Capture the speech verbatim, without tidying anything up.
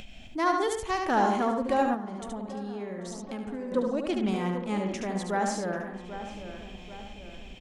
Now this Pekah held the government twenty years, and proved a wicked man and a transgressor.